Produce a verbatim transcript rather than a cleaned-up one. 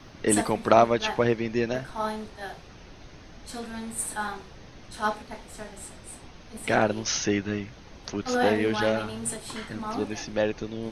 Ele comprava, tipo, para revender, né? Cara, não sei daí. Putz, daí eu já entro nesse mérito no...